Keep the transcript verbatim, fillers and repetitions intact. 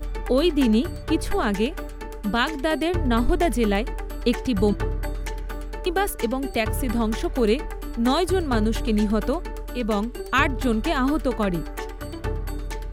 ওই দিনই কিছু আগে বাগদাদের নাহদা জেলায় একটি বোমা বাস এবং ট্যাক্সি ধ্বংস করে নয় জন মানুষকে নিহত এবং আট জনকে আহত করে।